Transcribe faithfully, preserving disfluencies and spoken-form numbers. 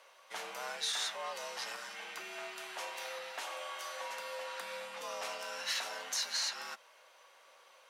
You might swallow them while I fantasize.